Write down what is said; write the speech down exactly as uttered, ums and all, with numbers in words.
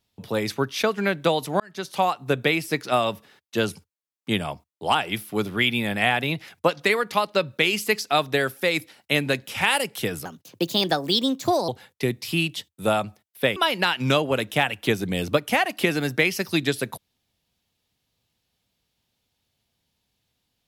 place where children and adults weren't just taught the basics of just, you know, life with reading and adding, but they were taught the basics of their faith, and the catechism became the leading tool to teach the faith. You might not know what a catechism is, but catechism is basically just a